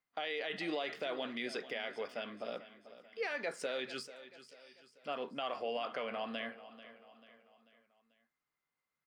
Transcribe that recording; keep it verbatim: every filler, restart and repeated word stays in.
I, I do like that one music gag with him, but yeah, I guess so. Just not a, not a whole lot going on there.